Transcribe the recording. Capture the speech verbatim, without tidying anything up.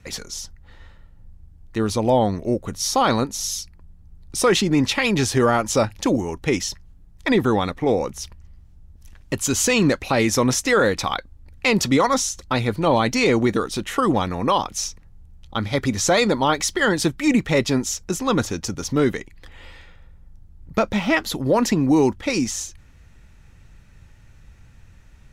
There is a long, awkward silence, so she then changes her answer to world peace, and everyone applauds. It's a scene that plays on a stereotype, and to be honest, I have no idea whether it's a true one or not. I'm happy to say that my experience of beauty pageants is limited to this movie. But perhaps wanting world peace